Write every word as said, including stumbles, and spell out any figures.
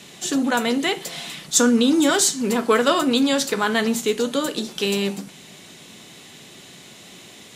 Seguramente son niños, ¿de acuerdo? Niños que van al instituto y que